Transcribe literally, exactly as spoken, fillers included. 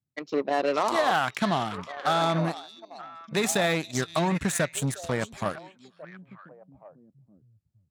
Too bad at all. Yeah, come on. Um, they say your own perceptions play a part.